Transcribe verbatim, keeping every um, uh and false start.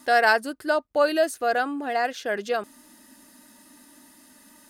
तराजूंतलो पयलो स्वरम म्हळ्यार शडजम.